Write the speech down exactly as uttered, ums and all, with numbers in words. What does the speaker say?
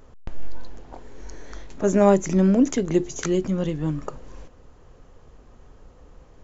познавательный мультик для пятилетнего ребенка